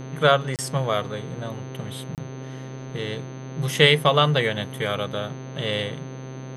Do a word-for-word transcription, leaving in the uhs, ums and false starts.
tekrarlı ismi vardı. Yine unuttum ismini. E, bu şeyi falan da yönetiyor arada. E,